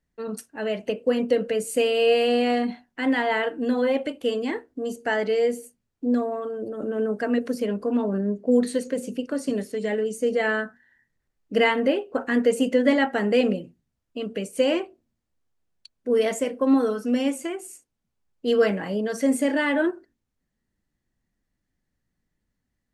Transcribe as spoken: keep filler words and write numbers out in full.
Mm, A ver, te cuento, empecé a nadar no de pequeña. Mis padres no, no, no, nunca me pusieron como un curso específico, sino esto ya lo hice ya grande, cu- antecitos de la pandemia. Empecé, pude hacer como dos meses y bueno, ahí nos encerraron.